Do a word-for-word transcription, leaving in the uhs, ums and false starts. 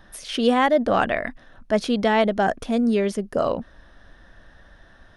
She had a daughter, but she died about ten years ago.